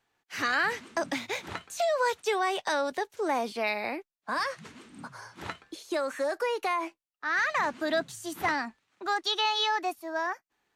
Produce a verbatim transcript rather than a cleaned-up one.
Huh? Oh, to what do I owe the pleasure? あ、有何贵干？あら、プロ棋士さん、ごきげんようですわ。